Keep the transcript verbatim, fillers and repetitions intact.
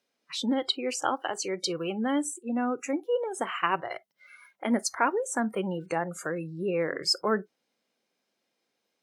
Passionate to yourself as you're doing this. You know, drinking is a habit, and it's probably something you've done for years or